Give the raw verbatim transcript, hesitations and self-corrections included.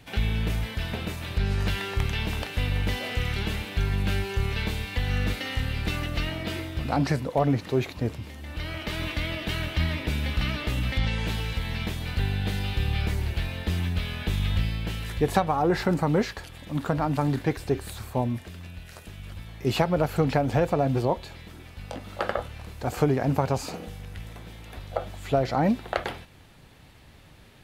Und anschließend ordentlich durchkneten. Jetzt haben wir alles schön vermischt und können anfangen, die Picksticks zu formen. Ich habe mir dafür ein kleines Helferlein besorgt. Da fülle ich einfach das Fleisch ein.